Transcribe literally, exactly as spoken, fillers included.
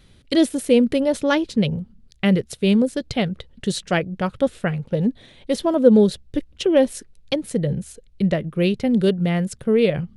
It is the same thing as lightning, and its famous attempt to strike Doctor Franklin is one of the most picturesque incidents in that great and good man's career.